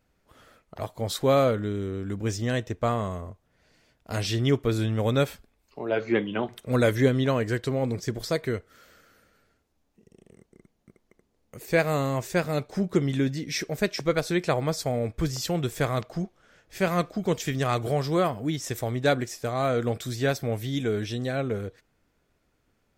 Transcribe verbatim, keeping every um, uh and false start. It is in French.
Alors qu'en soi, le, le Brésilien n'était pas un, un génie au poste de numéro neuf. On l'a vu à Milan. On l'a vu à Milan, exactement. Donc c'est pour ça que faire un, faire un coup, comme il le dit... Je, en fait, je suis pas persuadé que la Roma soit en position de faire un coup. Faire un coup quand tu fais venir un grand joueur, oui, c'est formidable, et cetera. L'enthousiasme en ville, génial.